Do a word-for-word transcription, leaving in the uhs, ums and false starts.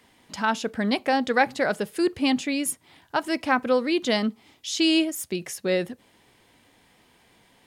Tasha Pernicka, director of the food pantries of the Capital Region, she speaks with